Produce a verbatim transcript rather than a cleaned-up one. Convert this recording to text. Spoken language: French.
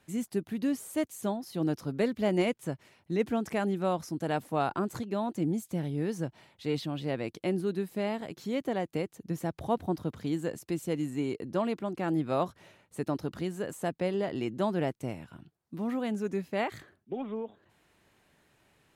Il existe plus de sept cents sur notre belle planète. Les plantes carnivores sont à la fois intrigantes et mystérieuses. J'ai échangé avec Enzo Defer, qui est à la tête de sa propre entreprise spécialisée dans les plantes carnivores. Cette entreprise s'appelle Les Dents de la Terre. Bonjour Enzo Defer. Bonjour.